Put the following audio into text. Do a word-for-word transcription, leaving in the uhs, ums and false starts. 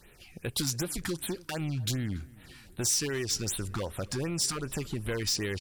It was difficult to undo the seriousness of golf. I then started taking it very seriously.